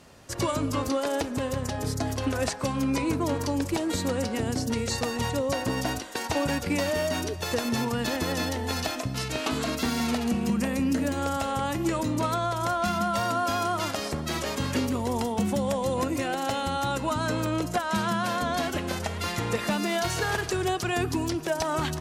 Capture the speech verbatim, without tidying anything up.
Cuando duermes, no es conmigo con quien sueñas, ni soy yo por quien te mueres. Un engaño más, no voy a aguantar. Déjame hacerte una pregunta.